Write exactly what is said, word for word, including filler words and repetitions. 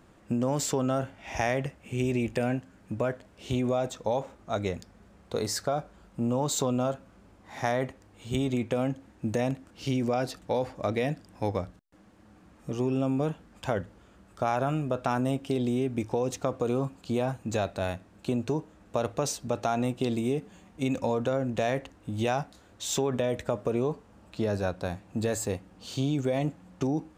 No sonar had he return but he was of again. तो इसका no sonar had he return then he was of again होगा। Rule number third, कारण बताने के लिए because का प्रयोग किया जाता है किंतु पर्पस बताने के लिए इन ऑर्डर डैट या सो डैट का प्रयोग किया जाता है। जैसे ही वेंट टू